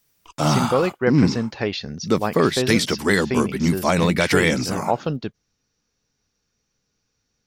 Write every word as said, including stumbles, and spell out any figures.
Symbolic representations, mm, the like first taste of rare bourbon you finally got your hands on. Often de-